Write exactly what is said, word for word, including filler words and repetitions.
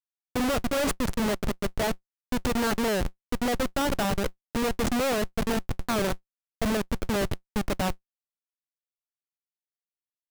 And what was the sin of death? He did not know. He never thought about it, and what was more, it was the power, and what the